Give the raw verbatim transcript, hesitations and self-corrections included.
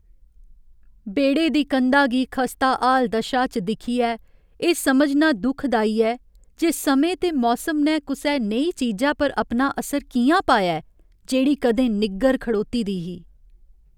बेह्ड़े दी कंधा गी खस्ताहाल दशा च दिक्खियै एह् समझना दुखदाई ऐ जे समें ते मौसम ने कुसै नेही चीजा पर अपना असर कि'यां पाया ऐ जेह्ड़ी कदें निग्गर खड़ोती दी ही।